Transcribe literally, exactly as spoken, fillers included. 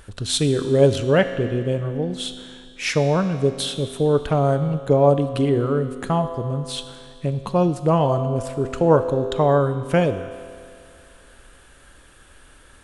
To see it resurrected at intervals, shorn of its aforetime gaudy gear of compliments, and clothed on with rhetorical tar and feather.